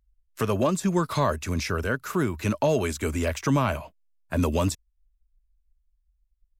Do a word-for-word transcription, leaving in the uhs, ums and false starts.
For the ones who work hard to ensure their crew can always go the extra mile, and the ones